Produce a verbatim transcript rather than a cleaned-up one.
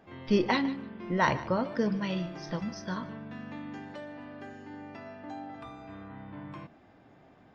thì anh lại có cơ may sống sót.